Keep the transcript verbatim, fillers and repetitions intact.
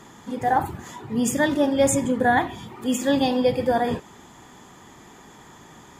की तरफ visceral ganglia से जुड़ रहा है, विसरल गैंग्लिया के द्वारा